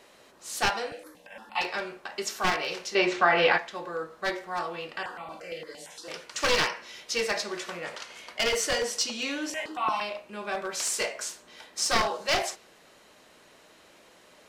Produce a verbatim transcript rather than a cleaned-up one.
seventh. I, I'm, it's Friday. Today's Friday, October, right before Halloween. I don't know what day it is today. twenty-ninth. Today's October twenty-ninth. And it says to use it by November sixth. So that's